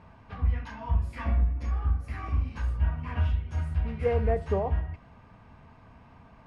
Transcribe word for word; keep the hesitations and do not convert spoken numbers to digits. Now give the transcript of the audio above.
D J Let's Go